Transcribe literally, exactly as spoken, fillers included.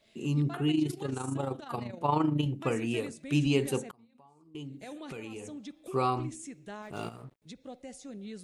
increase the number of compounding per year, periods of compounding per year from uh,